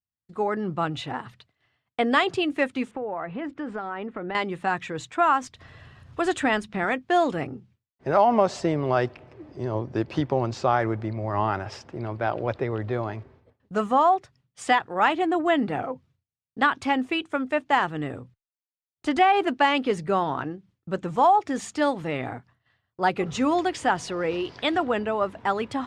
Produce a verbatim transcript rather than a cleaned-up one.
Gordon Bunshaft. In nineteen fifty-four, his design for Manufacturers Trust was a transparent building. It almost seemed like, you know, the people inside would be more honest, you know, about what they were doing. The vault sat right in the window, not ten feet from Fifth Avenue. Today, the bank is gone, but the vault is still there, like a jeweled accessory in the window of Ellie